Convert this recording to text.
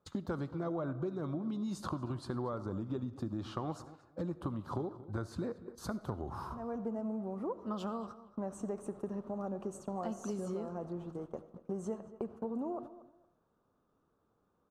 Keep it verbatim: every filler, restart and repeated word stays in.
On discute avec Nawal Benamou, ministre bruxelloise à l'égalité des chances. Elle est au micro d'Asley Santoro. Nawal Benamou, bonjour. Bonjour. Merci d'accepter de répondre à nos questions avec sur plaisir. Radio Judaïka. Le plaisir est pour nous.